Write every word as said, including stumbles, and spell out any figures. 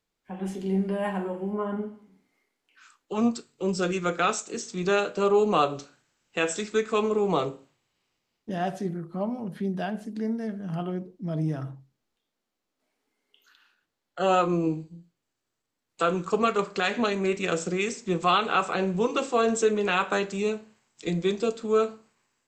Hallo Siglinde, hallo Roman. Und unser lieber Gast ist wieder der Roman. Herzlich willkommen, Roman. Ja, herzlich willkommen und vielen Dank, Siglinde. Hallo Maria. Ähm, dann kommen wir doch gleich mal in medias res. Wir waren auf einem wundervollen Seminar bei dir in Winterthur